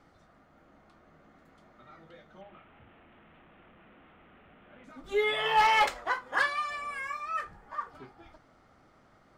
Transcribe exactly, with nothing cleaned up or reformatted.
And that'll be a corner. Yeah!